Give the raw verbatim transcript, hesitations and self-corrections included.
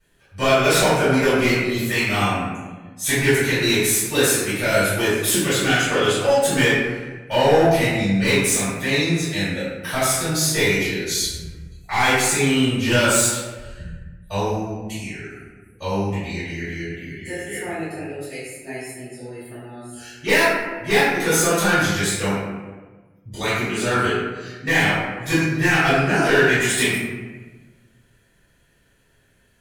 But let's hope that we don't get anything um, significantly explicit, because with Super Smash Bros. Ultimate, oh, can you make some things in the custom stages? I've seen just, oh dear, oh dear, dear, dear, dear, dear. That's trying Nintendo takes nice things away from us. Yeah, yeah, because sometimes you just don't blanket deserve it. Now, the, now another interesting